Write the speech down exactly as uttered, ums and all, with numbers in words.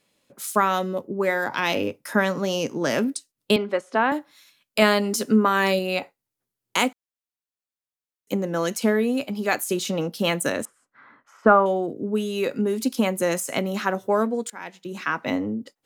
from where I currently lived in Vista. And my ex in the military, and he got stationed in Kansas. So we moved to Kansas, and he had a horrible tragedy happen